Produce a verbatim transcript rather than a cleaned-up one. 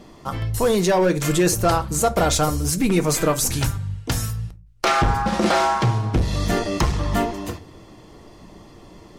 Poniedziałek dwudziesta. Zapraszam, Zbigniew Ostrowski.